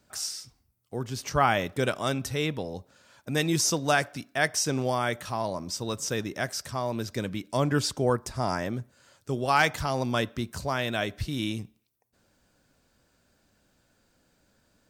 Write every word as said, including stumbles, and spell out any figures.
or just try it, go to untable, and then you select the X and Y column. So let's say the X column is going to be underscore time. The Y column might be client I P.